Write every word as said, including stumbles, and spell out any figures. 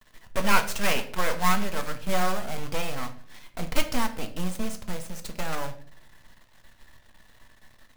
but not straight, for it wandered over hill and dale, and picked out the easiest places to go.